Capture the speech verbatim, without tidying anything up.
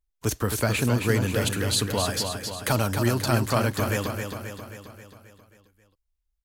With professional-grade industrial supplies, count on real-time product availability.